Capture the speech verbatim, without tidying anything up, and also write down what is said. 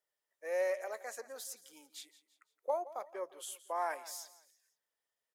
É, ela quer saber o seguinte: qual o papel dos pais